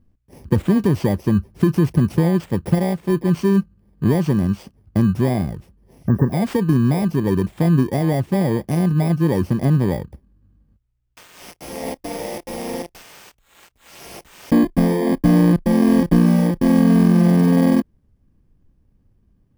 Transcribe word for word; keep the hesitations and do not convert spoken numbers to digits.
The filter section features controls for cutoff frequency, resonance, and drive, and can also be modulated from the L F O and modulation envelope.